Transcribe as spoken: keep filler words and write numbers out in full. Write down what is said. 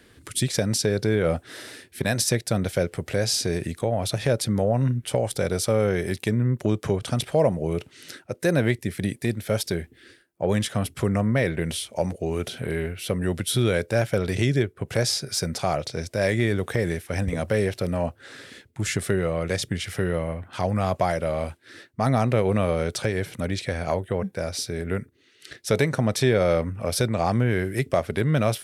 butiksansatte og finanssektoren, der faldt på plads øh, i går. Og så her til morgen, torsdag, er der så et gennembrud på transportområdet. Og den er vigtig, fordi det er den første overenskomst på normallønsområdet, øh, som jo betyder, at der falder det hele på plads centralt. Altså, der er ikke lokale forhandlinger bagefter, når buschauffører, lastbilchauffører, havnearbejdere og mange andre under tre F, når de skal have afgjort deres øh, løn. Så den kommer til at, at sætte en ramme, ikke bare for dem, men også